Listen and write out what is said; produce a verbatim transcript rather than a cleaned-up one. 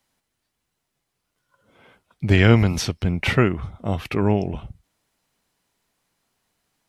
The omens have been true, after all.